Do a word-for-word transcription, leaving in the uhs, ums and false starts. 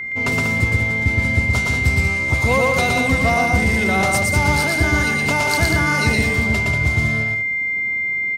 הכל גדול בגיל, אז פתח עיניים, פתח עיניים.